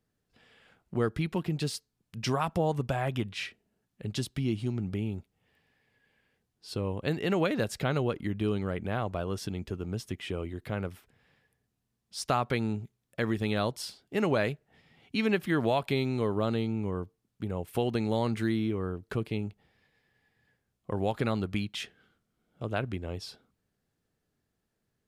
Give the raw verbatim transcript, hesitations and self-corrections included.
where people can just drop all the baggage and just be a human being. So, and in a way, that's kind of what you're doing right now by listening to the Mystic Show. You're kind of stopping everything else, in a way. Even if you're walking or running or, you know, folding laundry or cooking or walking on the beach. Oh, that'd be nice.